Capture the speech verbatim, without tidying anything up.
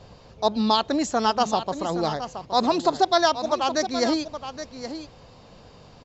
अब मातमी सन्नाटा सा पसरा हुआ है। अब हम सबसे पहले आपको बता दें कि यही